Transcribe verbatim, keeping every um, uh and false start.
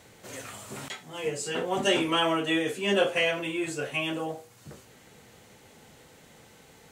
Like I said, one thing you might want to do, if you end up having to use the handle,